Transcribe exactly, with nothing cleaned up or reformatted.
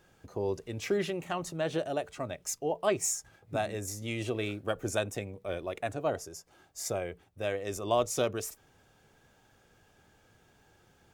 called Intrusion Countermeasure Electronics, or ICE, that is usually representing uh, like antiviruses. So there is a large Cerberus